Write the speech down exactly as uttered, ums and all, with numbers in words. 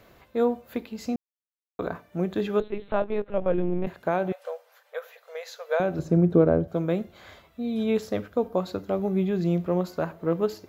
eu fiquei sem jogar. Muitos de vocês sabem, eu trabalho no mercado, então eu fico meio sugado, sem muito horário também. E sempre que eu posso eu trago um videozinho para mostrar para vocês.